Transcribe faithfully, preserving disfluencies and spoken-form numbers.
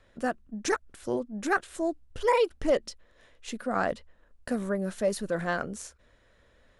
"That dreadful, dreadful plague pit!" she cried, covering her face with her hands.